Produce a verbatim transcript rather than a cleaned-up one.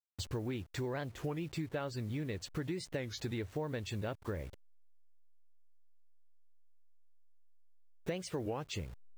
per week to around twenty-two thousand units produced thanks to the aforementioned upgrade. Thanks for watching.